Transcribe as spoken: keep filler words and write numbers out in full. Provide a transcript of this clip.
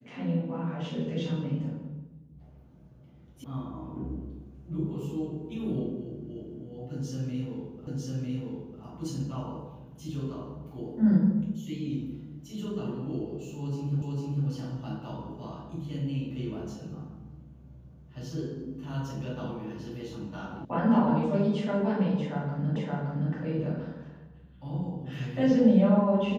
看樱花还是非常美的。嗯，如果说，因为我我我我本身没有本身没有啊，不曾到济州岛过，嗯所以济州岛如果说今天说今天我想环岛的话，一天内可以完成吗？还是它整个岛屿还是非常大的？环岛，你说一圈儿外面一圈儿可能圈儿可能可以的，哦，OK 但 OK，是你要去